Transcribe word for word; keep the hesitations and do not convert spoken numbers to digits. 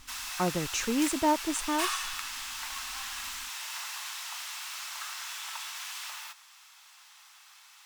Are there trees about this house?